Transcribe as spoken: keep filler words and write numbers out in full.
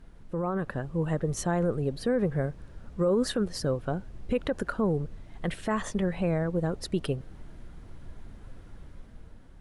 Veronica, who had been silently observing her, rose from the sofa, picked up the comb, and fastened her hair without speaking.